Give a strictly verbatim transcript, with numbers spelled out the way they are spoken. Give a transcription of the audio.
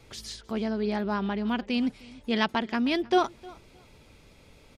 Collado Villalba, Mario Martín, y el aparcamiento